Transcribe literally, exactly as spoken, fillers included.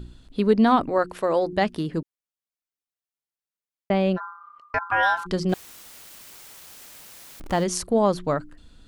He would not work for old Becky, who saying does not. That is squaw's work.